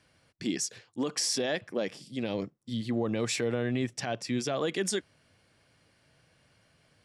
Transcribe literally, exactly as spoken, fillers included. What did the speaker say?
piece. Looks sick. Like, you know, he wore no shirt underneath, tattoos out. Like, it's a